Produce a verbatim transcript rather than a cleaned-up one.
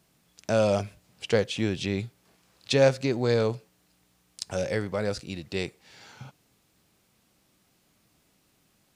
Uh, Stretch, you a G. Jeff, get well. Uh, everybody else can eat a dick.